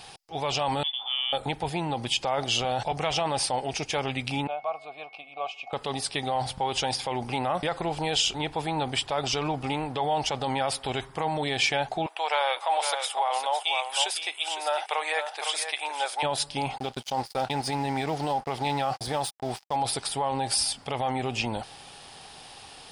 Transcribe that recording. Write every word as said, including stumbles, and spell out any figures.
Uważamy, że nie powinno być tak, że obrażane są uczucia religijne bardzo wielkiej ilości katolickiego społeczeństwa Lublina, jak również nie powinno być tak, że Lublin dołącza do miast, w których promuje się kulturę homoseksualną i wszystkie inne projekty, wszystkie inne wnioski dotyczące między innymi równouprawnienia związków homoseksualnych z prawami rodziny.